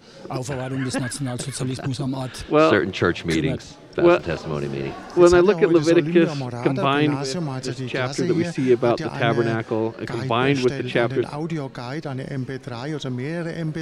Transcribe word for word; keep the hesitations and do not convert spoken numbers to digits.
Auferweihung des Nationalsozialismus am Ort. Well, certain church meetings. That's well, a testimony meeting. When I look at Leviticus combined with this chapter that we see about the tabernacle, and combined with the chapters